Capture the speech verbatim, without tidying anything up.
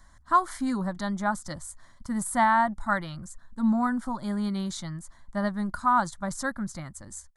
How few have done justice to the sad partings, the mournful alienations that have been caused by circumstances.